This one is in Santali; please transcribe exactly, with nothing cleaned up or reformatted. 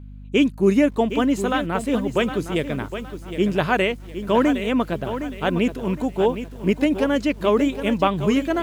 ᱤᱧ ᱠᱩᱨᱤᱭᱟᱨ ᱠᱳᱢᱯᱟᱱᱤ ᱥᱟᱞᱟᱜ ᱱᱟᱥᱮ ᱦᱚᱸ ᱵᱟᱹᱧ ᱠᱩᱥᱤ ᱟᱠᱟᱱᱟ ᱾ ᱤᱧ ᱞᱟᱦᱟᱨᱮ ᱠᱟᱹᱣᱰᱤᱧ ᱮᱢ ᱟᱠᱟᱫᱟ ᱟᱨ ᱱᱤᱛ ᱩᱱᱠᱩ ᱠᱚ ᱢᱤᱛᱟᱹᱧ ᱠᱟᱱᱟ ᱡᱮ ᱠᱟᱹᱣᱰᱤ ᱮᱢ ᱵᱟᱝ ᱦᱩᱭ ᱟᱠᱟᱱᱟ ᱾